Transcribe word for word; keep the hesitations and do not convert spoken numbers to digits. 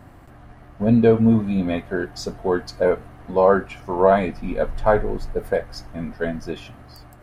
Window Movie Maker supports a large variety of titles, effects, and transitions.